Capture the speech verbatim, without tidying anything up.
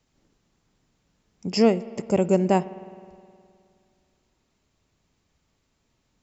джой ты караганда